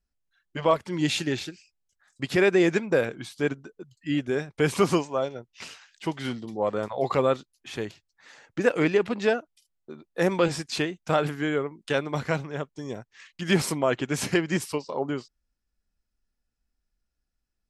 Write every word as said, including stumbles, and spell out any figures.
Bir baktım yeşil yeşil. Bir kere de yedim de üstleri de- iyiydi. Pesto soslu aynen. Çok üzüldüm bu arada yani o kadar şey. Bir de öyle yapınca e, en basit şey tarif veriyorum. Kendi makarna yaptın ya. Gidiyorsun markete sevdiğin sos alıyorsun.